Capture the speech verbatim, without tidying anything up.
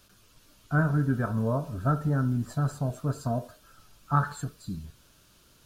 un rue de Vernois, vingt et un mille cinq cent soixante Arc-sur-Tille